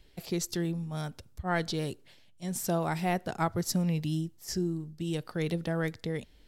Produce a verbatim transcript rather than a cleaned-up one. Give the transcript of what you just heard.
History Month project. And so I had the opportunity to be a creative director